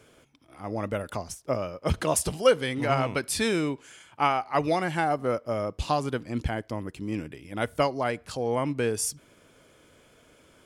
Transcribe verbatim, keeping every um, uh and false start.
I want a better cost uh, cost of living, mm-hmm. uh, but two, uh, I want to have a, a positive impact on the community. And I felt like Columbus